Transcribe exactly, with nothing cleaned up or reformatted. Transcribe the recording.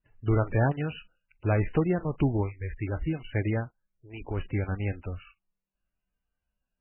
Durante años, la historia no tuvo investigación seria ni cuestionamientos.